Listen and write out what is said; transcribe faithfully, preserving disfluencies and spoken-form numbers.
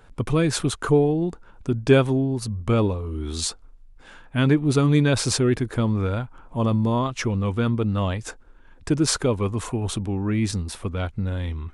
The place was called the Devil's Bellows, and it was only necessary to come there on a March or November night to discover the forcible reasons for that name.